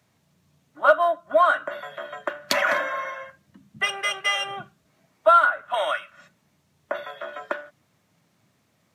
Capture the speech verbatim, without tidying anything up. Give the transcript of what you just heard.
Level one. Ding, ding, ding. Five points.